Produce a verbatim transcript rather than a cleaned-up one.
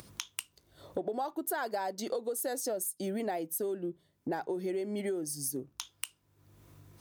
Okpomọkụ taa ga-adị ogo Celsius iri na itoolu na ohere mmiri ozuzo.